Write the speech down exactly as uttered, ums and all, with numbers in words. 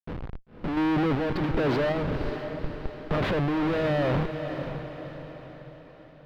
E meu voto de pesar à família